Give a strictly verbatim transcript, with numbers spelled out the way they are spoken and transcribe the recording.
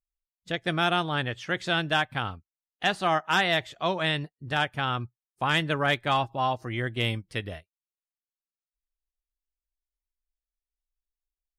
Check them out online at Srixon dot com. S R I X O N dot com. Find the right golf ball for your game today.